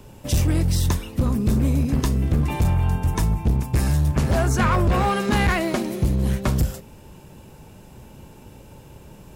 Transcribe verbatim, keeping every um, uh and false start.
tricks for me, 'cause I want a man